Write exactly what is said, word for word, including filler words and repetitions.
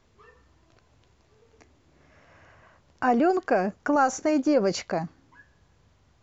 аленка классная девочка